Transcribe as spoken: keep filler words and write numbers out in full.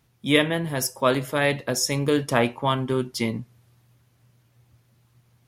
Yemen has qualified a single taekwondo jin.